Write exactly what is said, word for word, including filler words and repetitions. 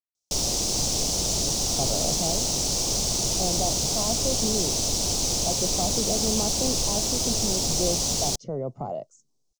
cover, okay? And that process meat, like the sausage egg and muffin, actually contains good bacterial products.